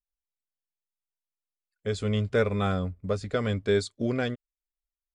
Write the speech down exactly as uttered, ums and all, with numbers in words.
Es un internado. Básicamente es un año